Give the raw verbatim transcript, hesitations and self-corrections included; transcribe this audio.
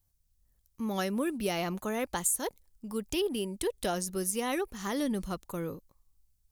মই মোৰ ব্যায়াম কৰাৰ পাছত গোটেই দিনটো তজবজীয়া আৰু ভাল অনুভৱ কৰোঁ।